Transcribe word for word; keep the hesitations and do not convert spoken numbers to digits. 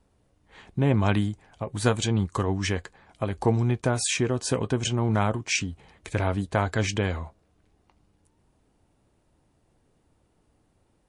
Ne malý a uzavřený kroužek, ale komunita s široce otevřenou náručí, která vítá každého.